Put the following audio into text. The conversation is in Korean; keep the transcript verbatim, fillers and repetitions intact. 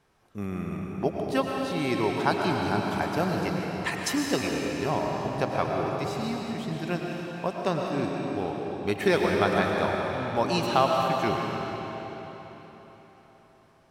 음, 목적지로 가기 위한 과정이 이제 다층적이거든요. 복잡하고. 근데 씨이오 출신들은 어떤 그, 뭐, 매출액 얼마 달성, 뭐, 이 사업 수주,